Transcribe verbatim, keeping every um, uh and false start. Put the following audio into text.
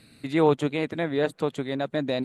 चीजें हो चुके हैं, इतने व्यस्त हो चुके हैं ना अपने दैनिक